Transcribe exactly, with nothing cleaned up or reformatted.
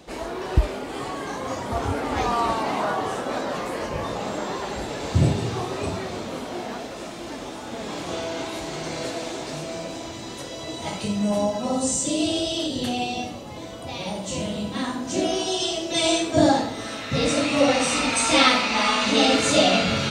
I can almost see it, that dream I'm dreaming, but there's a voice inside my head saying